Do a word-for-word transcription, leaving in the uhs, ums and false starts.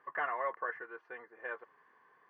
What kind of oil pressure this thing has?